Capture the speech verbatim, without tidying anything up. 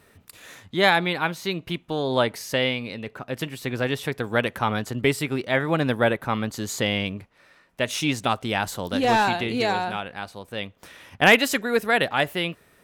Yeah, I mean, I'm seeing people like saying in the co- it's interesting because I just checked the Reddit comments and basically everyone in the Reddit comments is saying that she's not the asshole, that what Yeah, she did here was yeah. not an asshole thing. And I disagree with Reddit. I think